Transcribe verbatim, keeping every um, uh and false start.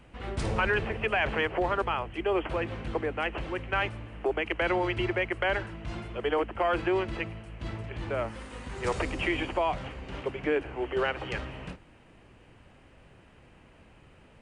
one hundred sixty laps, man, four hundred miles. You know this place. It's going to be a nice, slick night. We'll make it better when we need to make it better. Let me know what the car's doing. Take, just, uh, you know, pick and choose your spots. It's going to be good. We'll be around at the end.